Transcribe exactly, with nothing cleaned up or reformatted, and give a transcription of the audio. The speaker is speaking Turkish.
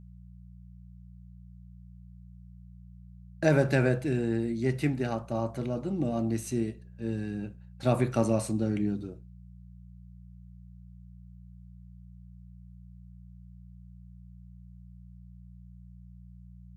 Evet, evet, e, yetimdi, hatta hatırladın mı? Annesi e, trafik kazasında ölüyordu.